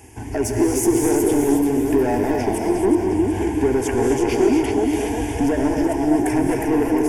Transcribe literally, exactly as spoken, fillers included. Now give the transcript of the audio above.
Als erstes wäre zu nennen der Raumschiffskonvoi, der das Geräusch schwimmt. Dieser Raumschiffskonvoi kann der Quelle